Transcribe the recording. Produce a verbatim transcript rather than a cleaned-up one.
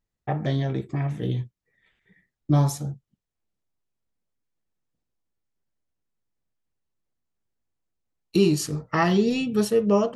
Tá bem ali com a aveia. Nossa, isso. Aí você bota